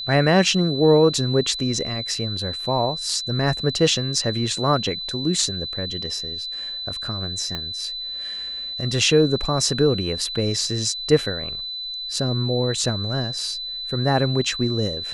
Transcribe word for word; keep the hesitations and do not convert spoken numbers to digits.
By imagining worlds in which these axioms are false, the mathematicians have used logic to loosen the prejudices of common sense, and to show the possibility of spaces differing, some more, some less, from that in which we live.